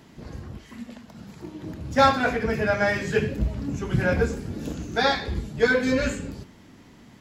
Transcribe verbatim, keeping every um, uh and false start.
Tiyatro xidmət eləməyinizi sübut elədiniz və gördüyünüz